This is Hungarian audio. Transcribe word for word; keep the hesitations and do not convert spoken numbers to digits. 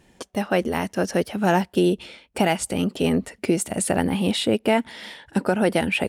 Te hogy látod, hogyha valaki keresztényként küzd ezzel a nehézséggel, akkor hogyan